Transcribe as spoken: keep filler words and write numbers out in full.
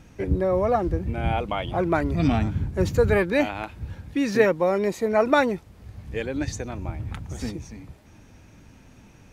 In Olanda? In Almanya. Almanya. Almanya. Sta drept, uh-huh. Fizer, bani este în Almanya? Ele nu este în Almania. Sim, sim.